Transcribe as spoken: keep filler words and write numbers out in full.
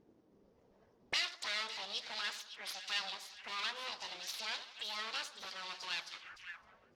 Pesca, películas, musicales, programas de televisión y obras de radioteatro.